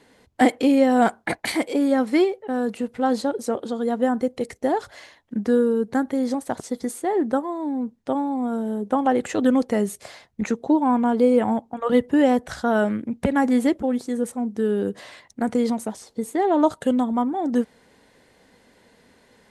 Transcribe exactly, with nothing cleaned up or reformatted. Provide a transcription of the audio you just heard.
Euh, Et euh, et il y avait euh, du plagiat, genre genre, il y avait un détecteur de d'intelligence artificielle dans, dans, euh, dans la lecture de nos thèses. Du coup, on allait, on, on aurait pu être euh, pénalisé pour l'utilisation de l'intelligence artificielle, alors que normalement, on